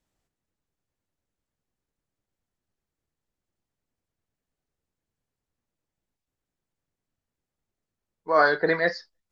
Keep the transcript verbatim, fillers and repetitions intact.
وكريم اسم.